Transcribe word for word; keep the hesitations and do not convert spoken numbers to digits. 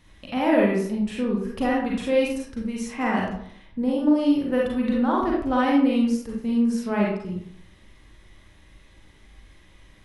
Errors, in truth, can be traced to this head, namely that we do not apply names to things rightly.